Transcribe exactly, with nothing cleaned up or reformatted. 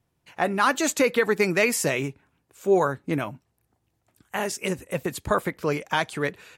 And not just take everything they say for, you know, as if, if it's perfectly accurate,